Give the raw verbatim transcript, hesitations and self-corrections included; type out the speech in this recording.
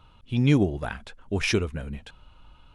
He knew all that, or should have known it.